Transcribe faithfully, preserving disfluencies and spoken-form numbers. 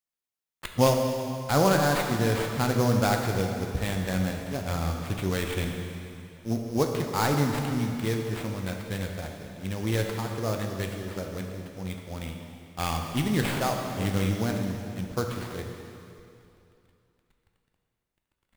Well, I want to ask you this, kind of going back to the, the pandemic yeah. um, situation. What guidance can you give to someone that's been affected? You know, we had talked about individuals that went through twenty twenty. Um, even yourself, you know, you went and, and purchased it.